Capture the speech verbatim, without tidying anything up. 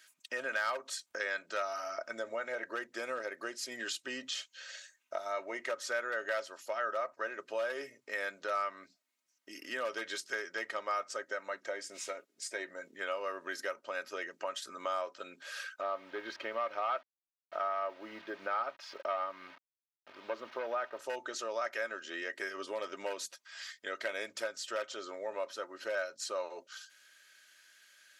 in and out, and uh, and then went and had a great dinner, had a great senior speech. Uh, wake up Saturday, our guys were fired up, ready to play, and um, you know they just they, they come out. It's like that Mike Tyson set statement. You know, everybody's got a plan until they get punched in the mouth, and um, they just came out hot. Uh, we did not. Um, It wasn't for a lack of focus or a lack of energy. It was one of the most, you know, kind of intense stretches and warm-ups that we've had. So